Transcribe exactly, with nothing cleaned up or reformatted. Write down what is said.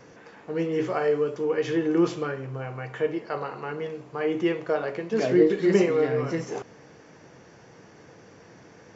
I mean, if I were to actually lose my my my credit, uh, my, my I mean my A T M card, I can just yeah, remake one.